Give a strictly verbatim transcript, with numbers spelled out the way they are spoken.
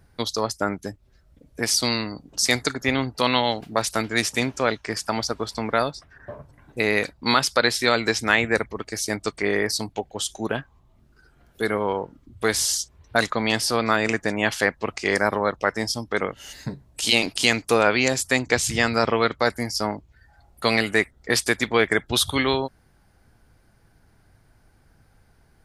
Me gustó bastante. Es un, siento que tiene un tono bastante distinto al que estamos acostumbrados. Eh, más parecido al de Snyder porque siento que es un poco oscura, pero pues al comienzo nadie le tenía fe porque era Robert Pattinson, pero quien, quien todavía esté encasillando a Robert Pattinson con el de este tipo de Crepúsculo,